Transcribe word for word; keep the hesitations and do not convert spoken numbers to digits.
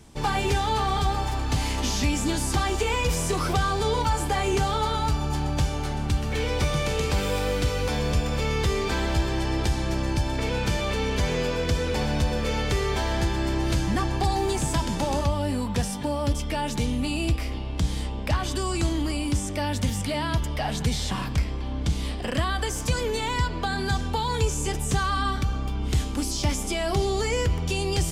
Поет, жизнью своей всю хвалу воздает. Наполни собою, Господь, каждый миг, каждую мысль, каждый взгляд, каждый шаг. Радостью неба наполни сердца, пусть счастье улыбки не